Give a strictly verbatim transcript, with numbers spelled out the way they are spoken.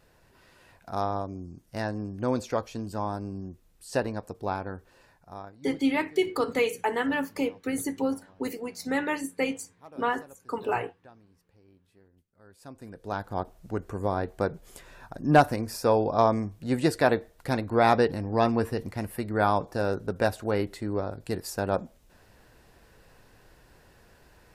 um, and no instructions on setting up the bladder. Uh, the directive contains a number of key principles with which member states must comply. Or something that Blackhawk would provide, but nothing. So um, you've just got to kind of grab it and run with it and kind of figure out uh, the best way to uh, get it set up.